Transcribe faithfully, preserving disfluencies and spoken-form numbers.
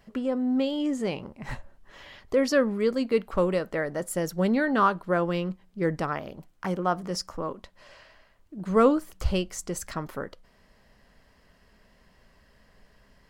It'd be amazing. There's a really good quote out there that says, when you're not growing, you're dying. I love this quote. Growth takes discomfort.